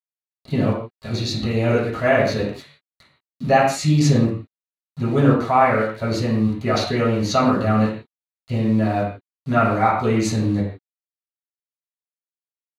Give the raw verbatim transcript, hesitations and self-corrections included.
you know, that was just a day out at the Crags. It, that season, the winter prior, I was in the Australian summer down at, in uh, Mount Arapiles and the